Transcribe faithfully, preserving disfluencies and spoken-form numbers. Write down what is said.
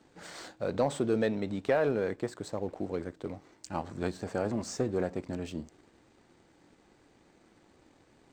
Dans ce domaine médical, qu'est-ce que ça recouvre exactement? Alors, vous avez tout à fait raison, c'est de la technologie.